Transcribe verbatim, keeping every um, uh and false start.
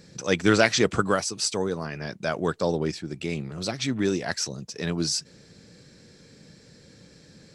Like there's actually a progressive storyline that that worked all the way through the game. It was actually really excellent, and it was